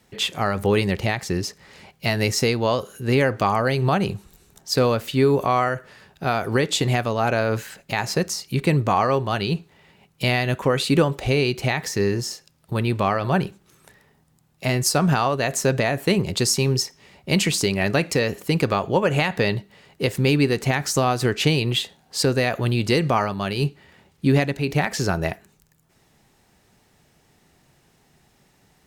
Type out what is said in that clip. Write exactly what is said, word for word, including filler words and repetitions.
which are avoiding their taxes. And they say, well, they are borrowing money. So if you are uh, rich and have a lot of assets, you can borrow money. And of course, you don't pay taxes when you borrow money. And somehow that's a bad thing. It just seems interesting. I'd like to think about what would happen if maybe the tax laws were changed so that when you did borrow money, you had to pay taxes on that.